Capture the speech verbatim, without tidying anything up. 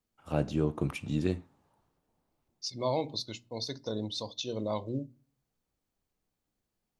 Radio, comme tu disais. C'est marrant parce que je pensais que tu allais me sortir la roue.